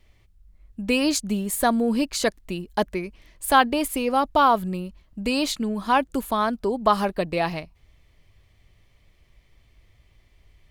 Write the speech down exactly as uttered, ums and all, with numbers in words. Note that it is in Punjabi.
ਦੇਸ਼ ਦੀ ਸਮੂਹਿਕ ਸ਼ਕਤੀ ਅਤੇ ਸਾਡੇ ਸੇਵਾ ਭਾਵ ਨੇ ਦੇਸ਼ ਨੂੰ ਹਰ ਤੂਫਾਨ ਤੋਂ ਬਾਹਰ ਕੱਢਿਆ ਹੈ।